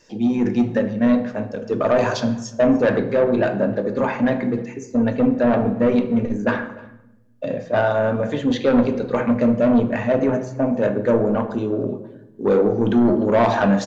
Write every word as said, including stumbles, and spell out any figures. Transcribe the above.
كبير جدا هناك، فانت بتبقى رايح عشان تستمتع بالجو، لا ده انت بتروح هناك بتحس انك انت متضايق من الزحمه. آه، فمفيش مشكله انك انت تروح مكان تاني يبقى هادي وهتستمتع بجو نقي و- و- وهدوء وراحه نفسيه.